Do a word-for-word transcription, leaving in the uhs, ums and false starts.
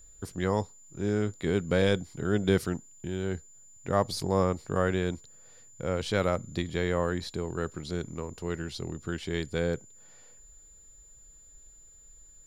from y'all. Yeah, good, bad, or indifferent. You know, drop us a line, write in. Uh, shout out to D J R. He's still representing on Twitter, so we appreciate that.